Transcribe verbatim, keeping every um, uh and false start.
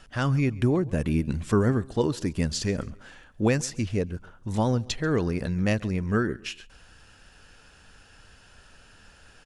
how he adored that Eden forever closed against him, whence he had voluntarily and madly emerged.